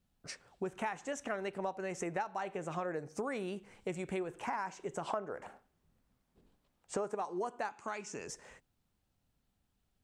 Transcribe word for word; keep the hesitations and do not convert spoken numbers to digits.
With cash discounting, they come up and they say that bike is one hundred three. If you pay with cash, it's one hundred. So it's about what that price is.